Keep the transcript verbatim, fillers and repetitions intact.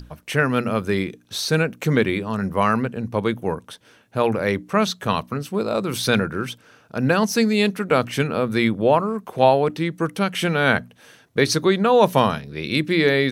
chairman of the Senate Committee on Environment and Public Works, held a press conference with other senators announcing the introduction of the Water Quality Protection Act, basically nullifying the E P A's